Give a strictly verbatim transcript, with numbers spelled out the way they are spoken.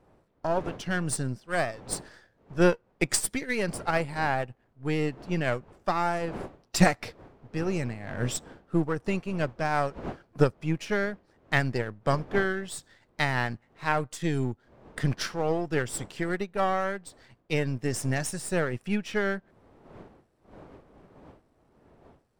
all the terms and threads. The experience I had with, you know, five tech billionaires who were thinking about the future and their bunkers and how to control their security guards in this necessary future.